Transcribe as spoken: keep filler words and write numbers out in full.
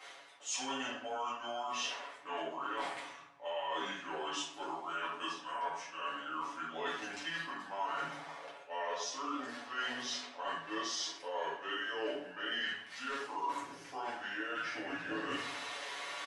Swinging barn doors? No ramp. Uh, you can always put a ramp as an option on here if you'd like. And keep in mind, uh, certain things on this uh, video may differ from the actual unit.